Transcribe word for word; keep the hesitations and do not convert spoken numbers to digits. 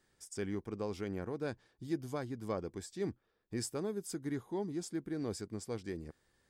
с целью продолжения рода едва-едва допустим и становится грехом, если приносит наслаждение.